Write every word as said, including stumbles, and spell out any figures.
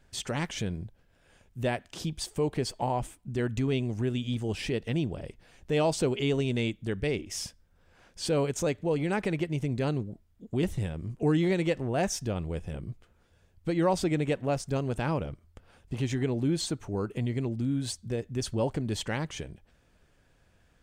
distraction that keeps focus off they're doing really evil shit anyway. They also alienate their base. So it's like, well, you're not going to get anything done with him, or you're going to get less done with him, but you're also going to get less done without him, because you're going to lose support and you're going to lose the, this welcome distraction.